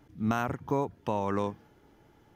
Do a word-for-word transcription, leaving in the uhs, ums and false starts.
Marco Polo.